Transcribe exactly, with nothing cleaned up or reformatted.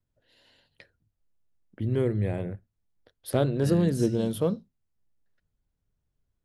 Bilmiyorum yani. Sen ne zaman izledin en Evet. son?